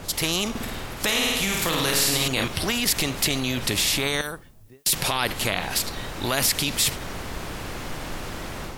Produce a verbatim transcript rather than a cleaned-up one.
team, thank you for listening, and please continue to share this podcast. Let's keep